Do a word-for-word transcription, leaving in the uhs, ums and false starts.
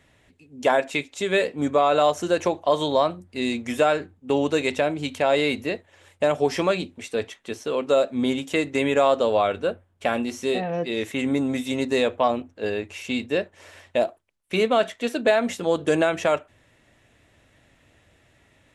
Gerçekçi ve mübalağası da çok az olan e, güzel doğuda geçen bir hikayeydi. Yani hoşuma gitmişti açıkçası. Orada Melike Demirağ da vardı. Kendisi e, Evet. filmin müziğini de yapan e, kişiydi. Ya, filmi açıkçası beğenmiştim. O dönem şart